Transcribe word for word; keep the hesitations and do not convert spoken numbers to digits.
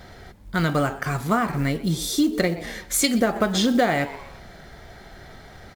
Она была коварной и хитрой, всегда поджидая,